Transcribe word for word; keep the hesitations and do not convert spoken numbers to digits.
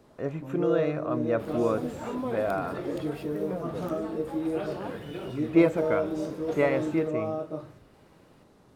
Jeg kan ikke finde ud af, om jeg burde være... Det jeg så gør, det er, at jeg siger til hende,